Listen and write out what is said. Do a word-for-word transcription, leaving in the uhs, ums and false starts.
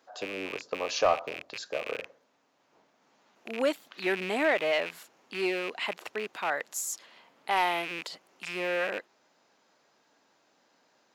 to me, was the most shocking discovery. With your narrative, you had three parts, and your